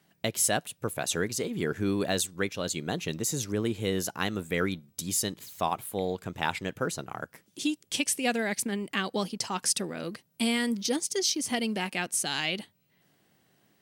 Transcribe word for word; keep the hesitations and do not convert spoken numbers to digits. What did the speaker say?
except Professor Xavier, who, as Rachel, as you mentioned, this is really his I'm a very decent, thoughtful, compassionate person arc. He kicks the other X-Men out while he talks to Rogue, and just as she's heading back outside,